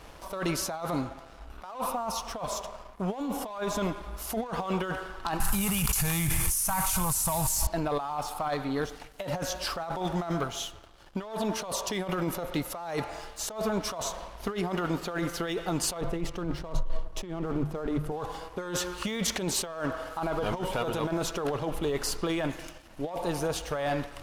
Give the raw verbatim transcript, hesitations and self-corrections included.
thirty-seven, Belfast Trust, one thousand four hundred eighty-two sexual assaults in the last five years. It has trebled, members. Northern Trust, two hundred fifty-five, Southern Trust, three hundred thirty-three, and Southeastern Trust, two hundred thirty-four. There's huge concern, and I would Members hope that the Minister will hopefully explain what is this trend